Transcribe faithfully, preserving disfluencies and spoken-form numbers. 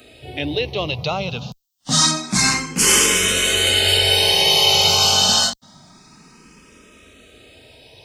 and lived on a diet of